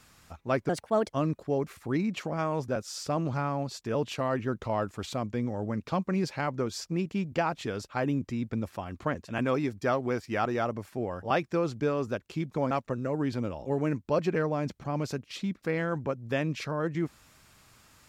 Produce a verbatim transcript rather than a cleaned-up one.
like those quote unquote free trials that somehow still charge your card for something, or when companies have those sneaky gotchas hiding deep in the fine print. And I know you've dealt with yada yada before, like those bills that keep going up for no reason at all, or when budget airlines promise a cheap fare but then charge you